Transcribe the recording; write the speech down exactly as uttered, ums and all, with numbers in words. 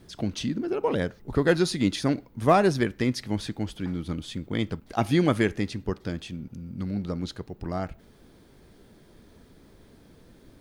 Escondido, mas era bolero. O que eu quero dizer é o seguinte, são várias vertentes que vão se construindo nos anos cinquenta. Havia uma vertente importante no mundo da música popular